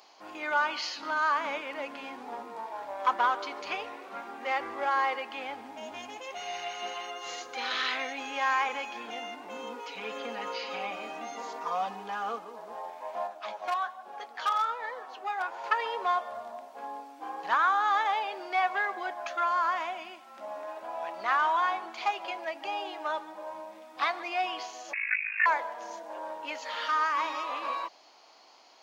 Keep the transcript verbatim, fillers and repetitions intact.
Here I slide again, about to take that ride again. Starry-eyed again, taking a chance on love. I thought that cars were a frame-up that I never would try. But now I'm taking the game up, and the ace of hearts is high.